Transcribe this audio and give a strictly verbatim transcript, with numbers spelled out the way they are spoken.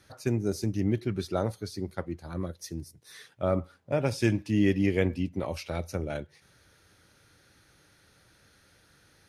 Zinsen, das sind die mittel- bis langfristigen Kapitalmarktzinsen. Ähm, ja, das sind die, die Renditen auf Staatsanleihen.